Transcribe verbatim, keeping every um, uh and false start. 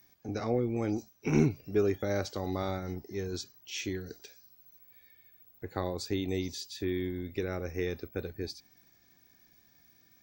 And the only one Billy Fast on mine is Cheer It, because he needs to get out ahead to put up his